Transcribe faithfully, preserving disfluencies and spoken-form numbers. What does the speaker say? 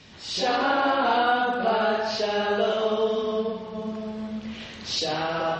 Shabbat Shalom. Shabbat